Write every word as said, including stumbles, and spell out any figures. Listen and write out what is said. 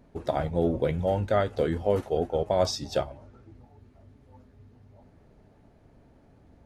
大澳永安街對開嗰個巴士站